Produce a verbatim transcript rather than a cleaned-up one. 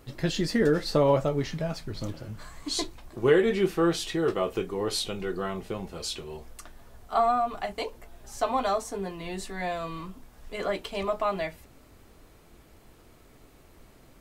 Because she's here, so I thought we should ask her something. Where did you first hear about the Gorst Underground Film Festival? Um, I think someone else in the newsroom, it like came up on their